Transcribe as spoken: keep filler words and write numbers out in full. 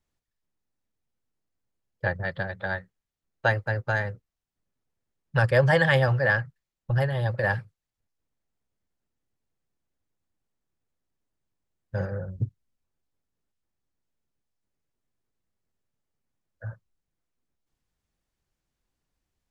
Trời trời trời trời. Tan tan tan. Mà kiểu ông thấy nó hay không cái đã? Ông thấy nó hay không cái đã? Ờ,